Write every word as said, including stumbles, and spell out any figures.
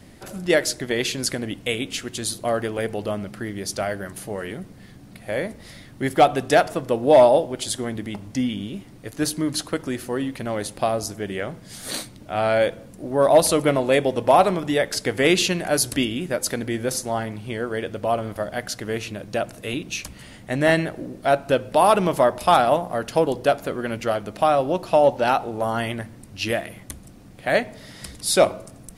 The excavation is going to be h, which is already labeled on the previous diagram for you. Okay. We've got the depth of the wall, which is going to be d. If this moves quickly for you, you can always pause the video. Uh, we're also going to label the bottom of the excavation as b. That's going to be this line here, right at the bottom of our excavation at depth h. And then at the bottom of our pile, our total depth that we're going to drive the pile, we'll call that line j. Okay? So